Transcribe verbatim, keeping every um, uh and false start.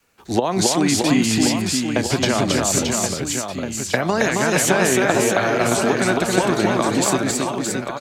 Long sleeve tees and pajamas. Emily, I gotta say, I was looking at the clothing.